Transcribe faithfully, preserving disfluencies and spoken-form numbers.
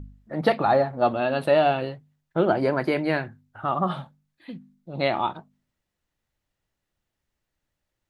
Anh check lại à, rồi mà anh sẽ ờ, hướng lại dạng lại cho em nha. Đó. Nghe ạ.